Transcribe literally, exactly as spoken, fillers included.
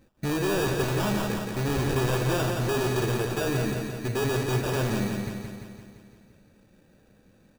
являются самыми иногда более горизонтальными и более функциональными.